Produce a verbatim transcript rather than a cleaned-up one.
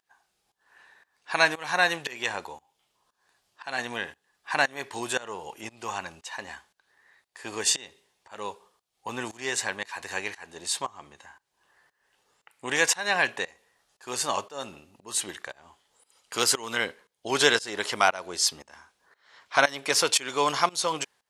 하나님을 하나님 되게 하고 하나님을 하나님의 보좌로 인도하는 찬양, 그것이 바로 오늘 우리의 삶에 가득하길 간절히 소망합니다. 우리가 찬양할 때 그것은 어떤 모습일까요? 그것을 오늘 오 절에서 이렇게 말하고 있습니다. 하나님께서 즐거운 함성 중